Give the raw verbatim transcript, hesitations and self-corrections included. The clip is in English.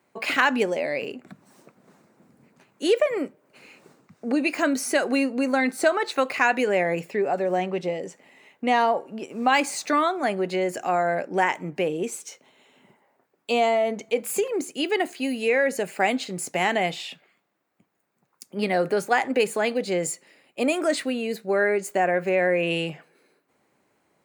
vocabulary. Even we become so, we, we learn so much vocabulary through other languages. Now, my strong languages are Latin-based, and it seems even a few years of French and Spanish, you know, those Latin-based languages, in English we use words that are very